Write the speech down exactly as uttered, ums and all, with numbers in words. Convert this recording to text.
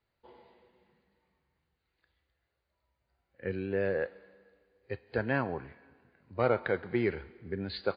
التناول بركة كبيرة بنستقبل